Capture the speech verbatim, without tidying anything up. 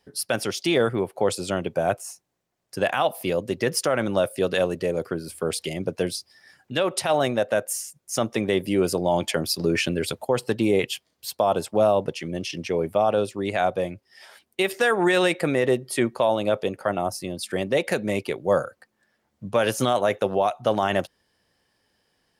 Spencer Steer, who of course has earned at bats, to the outfield. They did start him in left field, Elly De La Cruz's first game, but there's no telling that that's something they view as a long-term solution. There's, of course, the D H spot as well, but you mentioned Joey Votto's rehabbing. If they're really committed to calling up Encarnacion Strand, they could make it work, but it's not like the the lineup